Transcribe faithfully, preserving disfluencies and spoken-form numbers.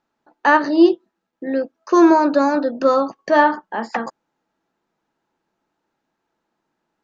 Harry, le commandant de bord, part à sa recherche.